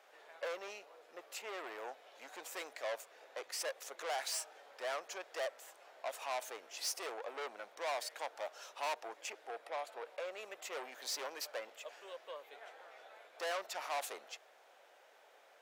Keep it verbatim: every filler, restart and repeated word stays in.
any material you can think of except for glass down to a depth of half inch. Steel, aluminium, brass, copper, hardboard, chipboard, plasterboard, any material you can see on this bench, up to, up to half inch. Down to half inch.